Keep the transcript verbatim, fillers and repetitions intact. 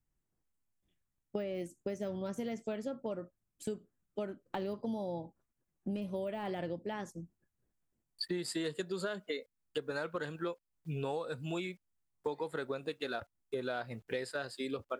pues, pues a uno hace el esfuerzo por, su, por algo como mejora a largo plazo. Sí, sí, es que tú sabes que, que penal, por ejemplo, no es muy poco frecuente que, la, que las empresas, así, los,